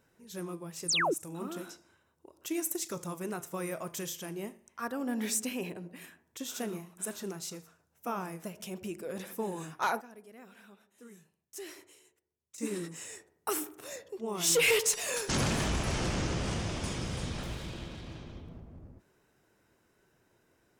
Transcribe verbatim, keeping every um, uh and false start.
że mogła się do nas dołączyć. Czy jesteś gotowy na twoje oczyszczenie? I don't understand. Czyszczenie zaczyna się w five. That can't be good. Four. I gotta get out. Three. Two. One. Shit!